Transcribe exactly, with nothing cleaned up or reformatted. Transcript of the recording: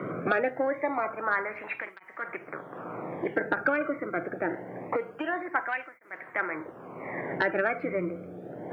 మన కోసం మాత్రమే ఆలోచించుకొని బతకొద్దు. ఇప్పుడు ఇప్పుడు పక్క వాళ్ళ కోసం బతుకుతాం, కొద్ది రోజులు పక్క వాళ్ళ కోసం బతుకుతామండి. ఆ తర్వాత చూడండి